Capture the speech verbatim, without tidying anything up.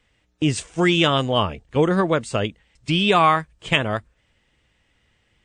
is free online. Go to her website, D R Kenner.